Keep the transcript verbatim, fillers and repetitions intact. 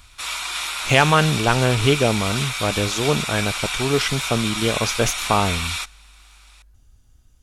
Hermann Lange-Hegermann war der Sohn einer katholischen Familie aus Westfalen.